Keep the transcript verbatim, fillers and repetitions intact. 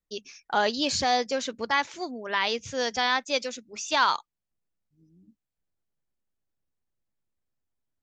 呃一生就是不带父母来一次张家界就是不孝。